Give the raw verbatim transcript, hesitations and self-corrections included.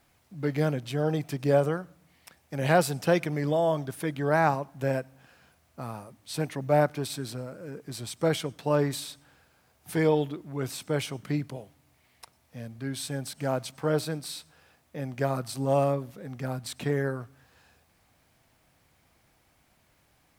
begun a journey together, and it hasn't taken me long to figure out that uh, Central Baptist is a is a special place filled with special people, and do sense God's presence and God's love and God's care.